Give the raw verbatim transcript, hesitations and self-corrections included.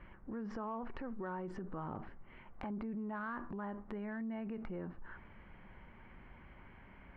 Resolve to rise above and do not let their negative